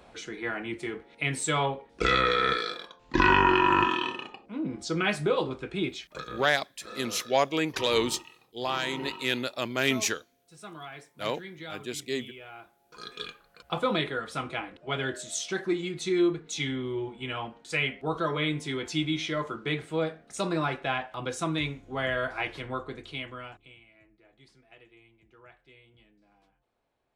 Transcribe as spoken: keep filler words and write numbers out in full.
here on YouTube. And so, mm, some nice build with the peach. Wrapped in swaddling clothes, lying in a manger. So, to summarize, no, my dream job I just gave you uh, a filmmaker of some kind, whether it's strictly YouTube to, you know, say work our way into a T V show for Bigfoot, something like that, um, but something where I can work with the camera and